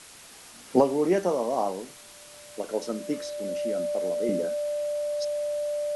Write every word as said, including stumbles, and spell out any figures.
La glorieta de dalt, la que els antics coneixien per la Vella,